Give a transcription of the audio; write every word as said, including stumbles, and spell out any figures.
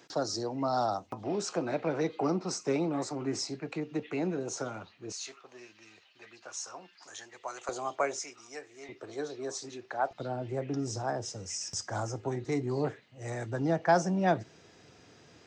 fazer uma busca, né, para ver quantos tem no nosso município que depende dessa, desse tipo de, de, de habitação. A gente pode fazer uma parceria via empresa, via sindicato, para viabilizar essas casas para o interior. É, da Minha Casa Minha Vida